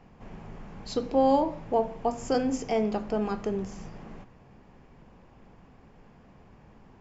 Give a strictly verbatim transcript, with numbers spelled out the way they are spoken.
Super Watsons and Doctor Martens